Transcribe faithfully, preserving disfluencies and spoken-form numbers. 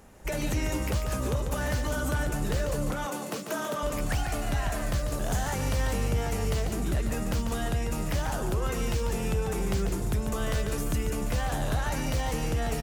Картинка, лопает глаза, лево-право, потолок. Ай-яй-яй-яй, я люблю малинка. Ой-ой-ой-ой, ты моя гостинка. Ай-яй-яй.